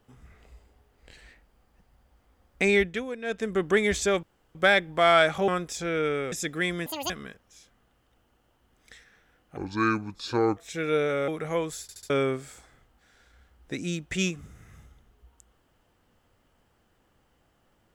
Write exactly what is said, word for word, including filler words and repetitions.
And you're doing nothing but bring yourself back by holding on to disagreements and resentments. I was able to talk to the old host of the E P.